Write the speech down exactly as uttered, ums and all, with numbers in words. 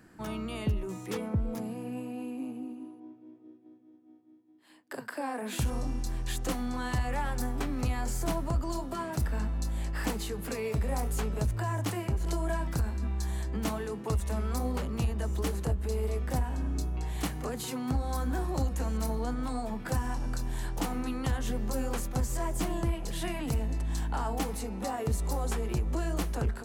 Мой нелюбимый. Как хорошо, что моя рана не особо глубока. Хочу проиграть тебя в карты, в дурака, но любовь тонула, не доплыв до берега. Почему она утонула, ну как? У меня же был спасательный жилет, а у тебя из козырей было только